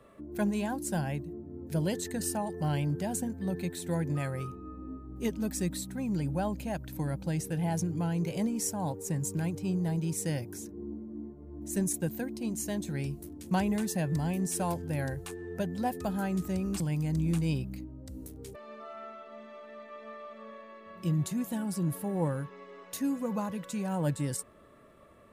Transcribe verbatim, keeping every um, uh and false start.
From the outside, Velichka salt mine doesn't look extraordinary. It looks extremely well kept for a place that hasn't mined any salt since nineteen ninety-six. Since the thirteenth century, miners have mined salt there, but left behind things and unique. In two thousand four, two robotic geologists